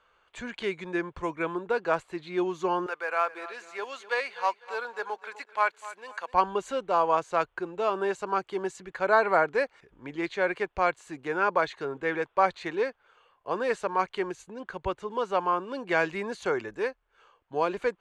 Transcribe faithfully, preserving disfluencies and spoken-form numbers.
Türkiye Gündemi programında gazeteci Yavuz Oğan'la beraberiz. Yavuz Bey, Halkların Demokratik Partisi'nin kapanması davası hakkında Anayasa Mahkemesi bir karar verdi. Milliyetçi Hareket Partisi Genel Başkanı Devlet Bahçeli, Anayasa Mahkemesi'nin kapatılma zamanının geldiğini söyledi. Muhalefet